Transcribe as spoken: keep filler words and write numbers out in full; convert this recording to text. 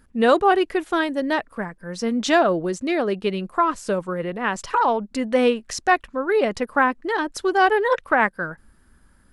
Nobody could find the nutcrackers, and Joe was nearly getting cross over it and asked how did they expect Maria to crack nuts without a nutcracker.